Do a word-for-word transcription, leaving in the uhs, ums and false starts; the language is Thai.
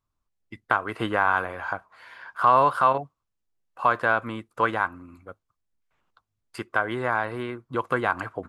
จิตวิทยาเลยนะครับเขาเขาพอจะมีตัวอย่างแบบจิตวิทยาที่ยกตัวอย่างให้ผม